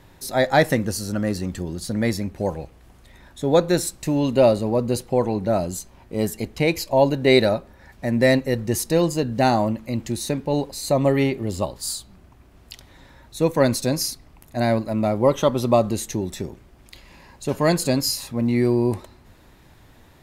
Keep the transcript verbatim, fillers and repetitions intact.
I, I think this is an amazing tool. It's an amazing portal. So what this tool does, or what this portal does, is it takes all the data and then it distills it down into simple summary results. So for instance, and, I, and my workshop is about this tool too. So for instance, when you